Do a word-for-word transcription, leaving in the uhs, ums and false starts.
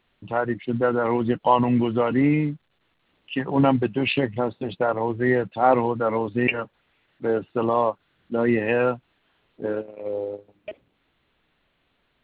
تعریف شده در حوزه قانونگذاری که اونم به دو شکل هستش، در حوزه طرح و در حوزه به اصطلاح لایحه